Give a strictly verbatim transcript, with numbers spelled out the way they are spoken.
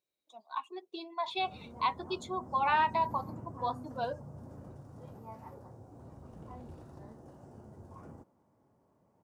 জন্য। আসলে তিন মাসে এত কিছু করাটা কতটুকু পসিবল?